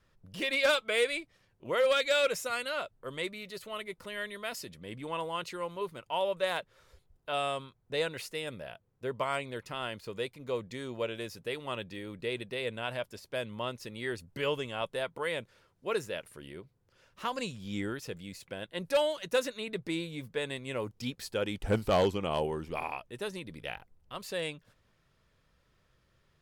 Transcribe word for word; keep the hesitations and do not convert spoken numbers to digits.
Giddy up, baby. Where do I go to sign up? Or maybe you just want to get clear on your message. Maybe you want to launch your own movement. All of that, um, they understand that. They're buying their time so they can go do what it is that they want to do day to day and not have to spend months and years building out that brand. What is that for you? How many years have you spent? And don't, it doesn't need to be you've been in, you know, deep study, ten thousand hours. Ah, it doesn't need to be that. I'm saying